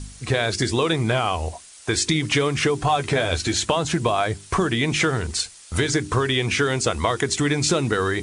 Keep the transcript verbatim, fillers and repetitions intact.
Podcast is loading now. The Steve Jones Show podcast is sponsored by Purdy Insurance. Visit Purdy Insurance on Market Street in Sunbury